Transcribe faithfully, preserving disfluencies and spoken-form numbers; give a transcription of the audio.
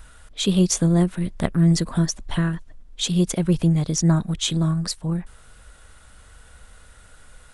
She hates the leveret that runs across the path. She hates everything that is not what she longs for.